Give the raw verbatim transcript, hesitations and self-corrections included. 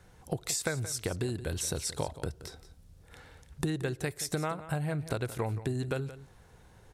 och Svenska Bibelsällskapet. Bibeltexterna är hämtade från Bibel